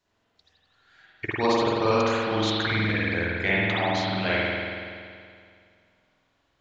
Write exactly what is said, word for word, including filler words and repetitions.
It was the first full-screen in the Ken Thompson line.